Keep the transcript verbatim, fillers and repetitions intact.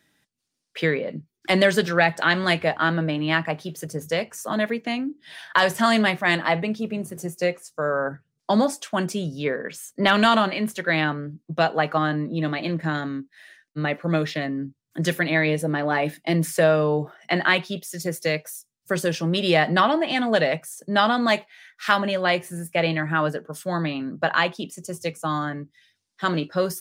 period. And there's a direct, I'm like a, I'm a maniac. I keep statistics on everything. I was telling my friend, I've been keeping statistics for almost twenty years. Now, not on Instagram, but like on, you know, my income, my promotion, different areas of my life. And so, and I keep statistics for social media, not on the analytics, not on like how many likes is this getting or how is it performing, but I keep statistics on how many posts